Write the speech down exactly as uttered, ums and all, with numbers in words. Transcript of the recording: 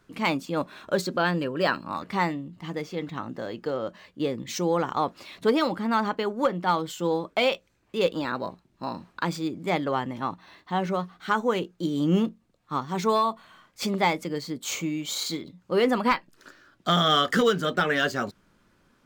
你看已经有二十八万流量哦，看他的现场的一个演说了哦。昨天我看到他被问到说，哎，你会赢不？哦，还是在乱的哦？他就说他会赢。好，他说现在这个是趋势。委员怎么看？呃，柯文哲当然要想